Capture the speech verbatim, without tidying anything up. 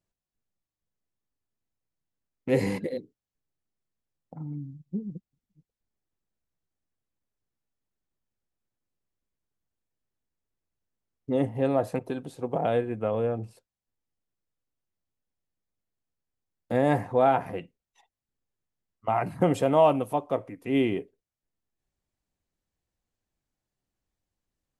يلا عشان تلبس ربع عادي ده، يلا. اه واحد. معنى مش هنقعد نفكر كتير.